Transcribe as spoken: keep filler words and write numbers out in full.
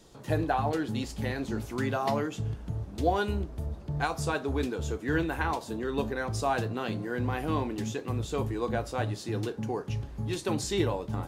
ten dollars, these cans are three dollars. One outside the window. So if you're in the house and you're looking outside at night and you're in my home and you're sitting on the sofa, you look outside, you see a lit torch. You just don't see it all the time.